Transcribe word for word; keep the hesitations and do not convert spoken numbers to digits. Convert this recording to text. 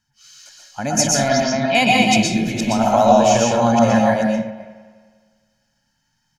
on Instagram and YouTube if you want to follow the show on there.